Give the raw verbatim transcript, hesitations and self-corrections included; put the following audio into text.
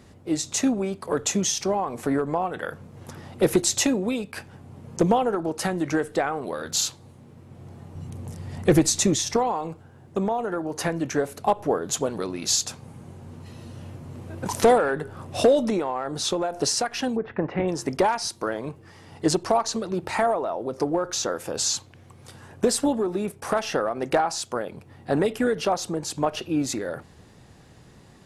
is too weak or too strong for your monitor. If it's too weak, the monitor will tend to drift downwards. If it's too strong, the monitor will tend to drift upwards when released. Third, hold the arm so that the section which contains the gas spring is approximately parallel with the work surface. This will relieve pressure on the gas spring and make your adjustments much easier.